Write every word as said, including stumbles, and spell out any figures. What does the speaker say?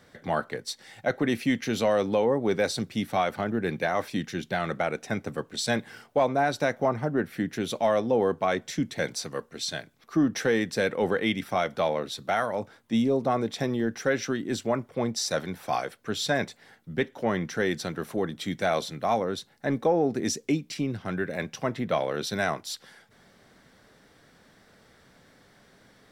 markets. Equity futures are lower, with S and P five hundred and Dow futures down about a tenth of a percent, while NASDAQ one hundred futures are lower by two-tenths of a percent. Crude trades at over eighty-five dollars a barrel. The yield on the ten-year Treasury is one point seven five percent. Bitcoin trades under forty-two thousand dollars, and gold is one thousand eight hundred twenty dollars an ounce.